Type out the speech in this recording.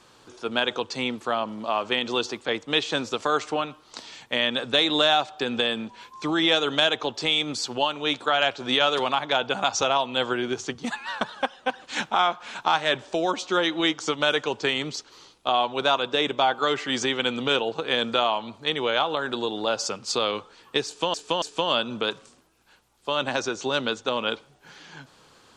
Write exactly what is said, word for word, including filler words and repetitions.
The medical team from uh, Evangelistic Faith Missions, the first one, and they left, and then three other medical teams one week right after the other. When I got done, I said, I'll never do this again. I, I had four straight weeks of medical teams um, without a day to buy groceries even in the middle. And um, anyway, I learned a little lesson. So it's fun, fun, fun, but fun has its limits, don't it?